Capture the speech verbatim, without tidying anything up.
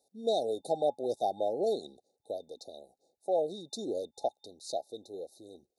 "Marry, come up with a marine," cried the tanner, for he too had talked himself into a fume.